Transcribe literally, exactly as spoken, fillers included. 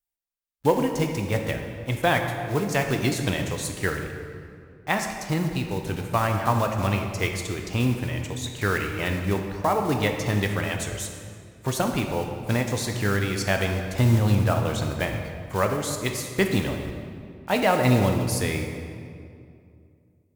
What would it take to get there? In fact, what exactly is financial security? Ask ten people to define how much money it takes to attain financial security, and you'll probably get ten different answers. For some people, financial security is having ten million dollars in the bank. For others, it's fifty million dollars. I doubt anyone would say